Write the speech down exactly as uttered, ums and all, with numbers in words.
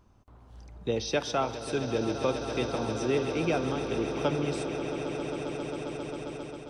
Les chercheurs turcs de l'époque prétendirent également que les premiers